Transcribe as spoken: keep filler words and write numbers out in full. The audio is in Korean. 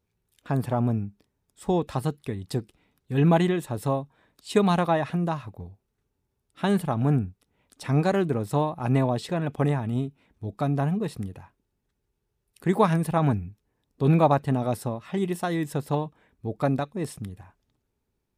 한 사람은 소 다섯 결, 즉 열 마리를 사서 시험하러 가야 한다 하고, 한 사람은 장가를 들어서 아내와 시간을 보내야 하니 못 간다는 것입니다. 그리고 한 사람은 논과 밭에 나가서 할 일이 쌓여 있어서 못 간다고 했습니다.